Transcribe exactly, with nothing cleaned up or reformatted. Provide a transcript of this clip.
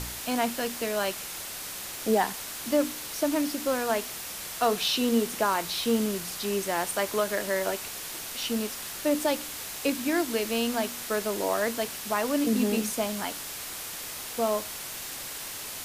And I feel like they're like, yeah, they're, sometimes people are like, oh, she needs God, she needs Jesus, like, look at her, like, she needs, but it's like, if you're living, like, for the Lord, like, why wouldn't mm-hmm. you be saying, like, well,